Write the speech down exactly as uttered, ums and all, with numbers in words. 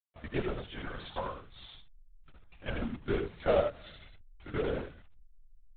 to give us generous hearts. And the text today